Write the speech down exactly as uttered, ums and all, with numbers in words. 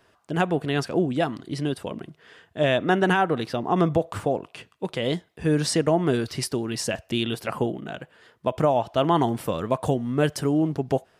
Den här boken är ganska ojämn i sin utformning. Eh, men den här då liksom, ja men bockfolk. Okej, okay. Hur ser de ut historiskt sett i illustrationer? Vad pratar man om för? Vad kommer tron på bock?